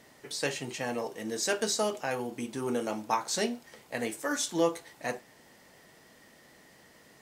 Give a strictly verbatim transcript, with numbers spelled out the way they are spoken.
Obsession channel. In this episode I will be doing an unboxing and a first look at